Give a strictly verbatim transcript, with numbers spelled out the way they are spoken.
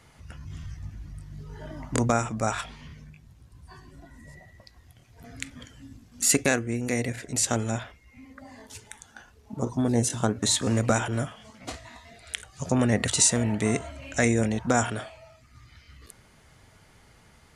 bu baax baax sikar bi ngay def inshallah bako mëne saxal bis bu ne baax na bako mëne def ci semaine bi ay yoon it baax na